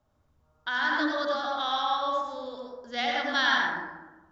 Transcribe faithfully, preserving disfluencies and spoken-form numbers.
and what of that man?